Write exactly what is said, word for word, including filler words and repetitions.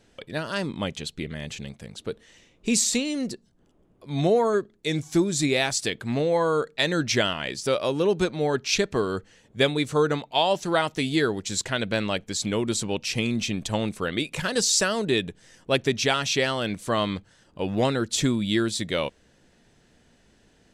Now, I might just be imagining things, but he seemed more enthusiastic, more energized, a, a little bit more chipper than we've heard him all throughout the year, which has kind of been like this noticeable change in tone for him. He kind of sounded like the Josh Allen from uh, one or two years ago.